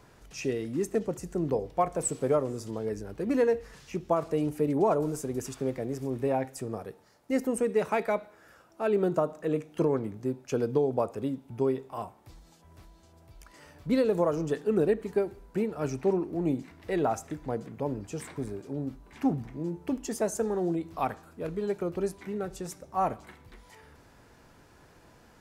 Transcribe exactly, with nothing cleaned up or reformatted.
ce este împărțit în două. Partea superioară unde sunt magazinate bilele și partea inferioară unde se regăsește mecanismul de acționare. Este un soi de high-cap alimentat electronic de cele două baterii doi A. Bilele vor ajunge în replică prin ajutorul unui elastic, mai, doamne, îmi cer scuze, un tub, un tub ce se asemănă unui arc, iar bilele călătoresc prin acest arc.